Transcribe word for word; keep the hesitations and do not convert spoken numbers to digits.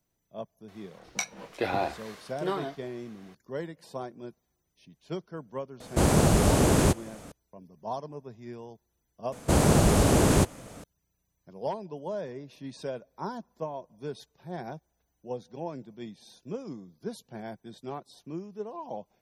up the hill. God. So Saturday no. came, and with great excitement, she took her brother's hand and went from the bottom of the hill up the hill. And along the way, she said, I thought this path was going to be smooth. This path is not smooth at all.